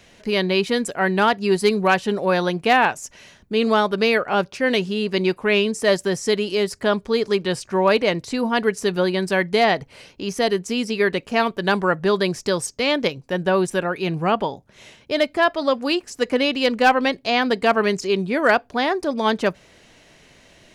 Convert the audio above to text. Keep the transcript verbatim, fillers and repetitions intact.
European nations are not using Russian oil and gas. Meanwhile, the mayor of Chernihiv in Ukraine says the city is completely destroyed and two hundred civilians are dead. He said it's easier to count the number of buildings still standing than those that are in rubble. In a couple of weeks, the Canadian government and the governments in Europe plan to launch a